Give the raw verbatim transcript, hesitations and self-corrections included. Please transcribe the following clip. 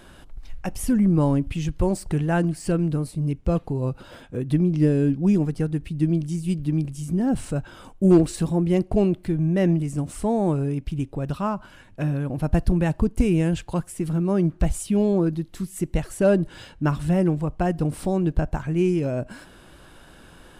Absolument. Et puis je pense que là, nous sommes dans une époque, où, euh, deux mille, euh, oui, on va dire depuis deux mille dix-huit deux mille dix-neuf, où on se rend bien compte que même les enfants euh, et puis les quadras, euh, on va pas tomber à côté. Hein. Je crois que c'est vraiment une passion euh, de toutes ces personnes. Marvel, on voit pas d'enfants ne pas parler. Euh,